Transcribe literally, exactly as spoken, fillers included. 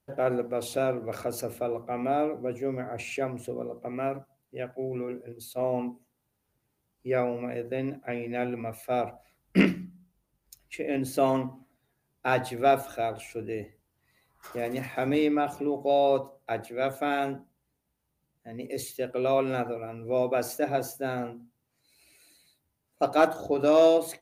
البصر وخسف القمر وجمع الشمس والقمر يقول الإنسان يومئذ أين المفر. چه انسان اجوف خلق شده، یعنی همه مخلوقات اجوفند، یعنی استقلال ندارن، وابسته هستند. فقط خداست